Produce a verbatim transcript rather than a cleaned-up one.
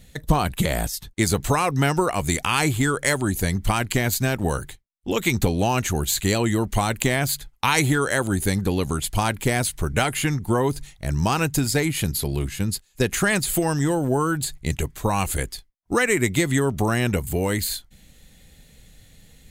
Podcast is a proud member of the I Hear Everything Podcast Network. Looking to launch or scale your podcast? I Hear Everything delivers podcast production, growth, and monetization solutions that transform your words into profit. Ready to give your brand a voice?